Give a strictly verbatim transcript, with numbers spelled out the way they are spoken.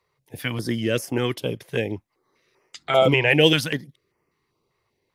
If it was a yes, no type thing. Um, I mean, I know there's a,